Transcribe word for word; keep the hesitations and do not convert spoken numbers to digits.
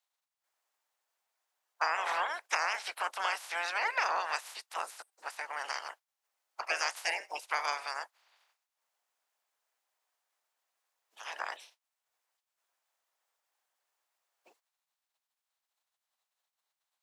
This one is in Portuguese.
À vontade, quanto mais filmes, melhor. Vou assistir todos que você recomendar agora. Apesar de serem bons, provável, né? Verdade.